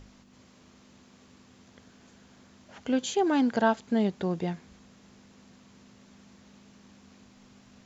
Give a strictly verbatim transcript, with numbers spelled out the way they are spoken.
включи майнкрафт на ютубе